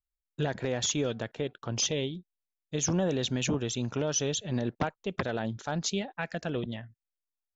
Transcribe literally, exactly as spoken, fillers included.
La creació d'aquest Consell és una de les mesures incloses en el Pacte per a la Infància a Catalunya.